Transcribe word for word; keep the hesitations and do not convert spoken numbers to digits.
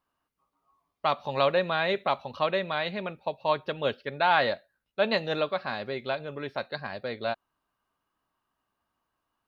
ปรับของเราได้ไหม ปรับของเขาได้ไหม ให้มันพอ ๆ จะ merge กันได้อะ แล้วเนี่ยเงินเราก็หายไปอีกแล้ว เงินบริษัทก็หายไปอีกแล้ว